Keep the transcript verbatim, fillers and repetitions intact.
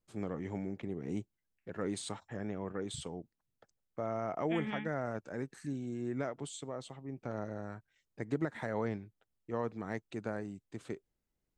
ان رايهم ممكن يبقى ايه الراي الصح يعني او الراي الصواب. فاول امم. حاجه اتقالت لي: لا بص بقى يا صاحبي، انت انت تجيب لك حيوان يقعد معاك كده يتفق